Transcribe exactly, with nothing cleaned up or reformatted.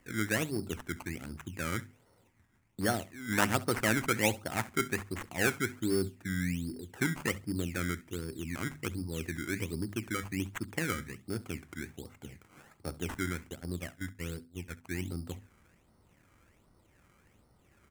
Reserveunterstützung einzubauen. Ja, man hat wahrscheinlich darauf geachtet, dass das Auto für die Kundschaft, die man damit äh, eben ansprechen wollte, die obere Mittelklasse, nicht zu teuer wird, ne, kannst du dir vorstellen. Was deswegen, dass die ein oder andere Rotation dann doch